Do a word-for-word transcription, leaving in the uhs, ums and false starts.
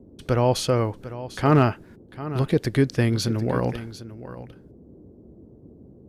but also, but also kind of kind of look at the good things in the world.